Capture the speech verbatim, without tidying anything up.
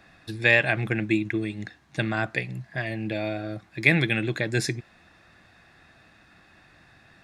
where I'm going to be doing the mapping. And uh, again, we're going to look at this